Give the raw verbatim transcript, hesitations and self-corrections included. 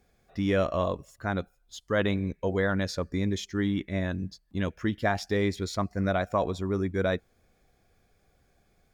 idea of kind of spreading awareness of the industry, and, you know, precast days was something that I thought was a really good idea.